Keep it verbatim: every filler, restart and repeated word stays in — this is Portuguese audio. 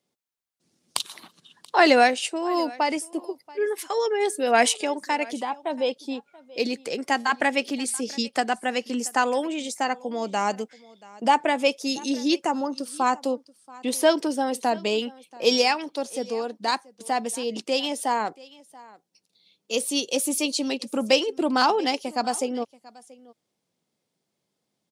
Olha, eu acho parecido com o que o Bruno falou mesmo, eu acho que é um cara que dá pra ver que ele tenta, dá pra ver que ele se irrita, dá pra ver que ele está longe de estar acomodado, dá pra ver que irrita muito o fato de o Santos não estar bem, ele é um torcedor, dá sabe, assim, ele tem essa esse esse sentimento para o bem e para o mal, né, que acaba sendo